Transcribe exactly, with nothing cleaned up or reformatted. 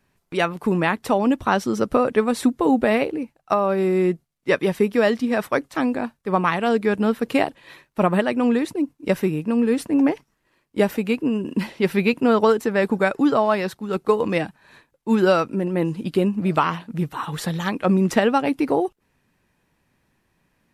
Jeg kunne mærke, at tårerne pressede sig på. Det var super ubehageligt. Og øh, jeg, jeg fik jo alle de her frygttanker. Det var mig, der havde gjort noget forkert. For der var heller ikke nogen løsning. Jeg fik ikke nogen løsning med. Jeg fik ikke, en, jeg fik ikke noget råd til, hvad jeg kunne gøre, udover at jeg skulle ud og gå mere. Ud og, men, men igen, vi var, vi var jo så langt, og mine tal var rigtig gode.